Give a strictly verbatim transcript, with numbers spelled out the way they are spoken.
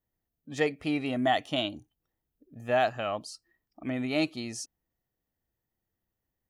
Jake Peavy and Matt Cain. That helps. I mean, the Yankees,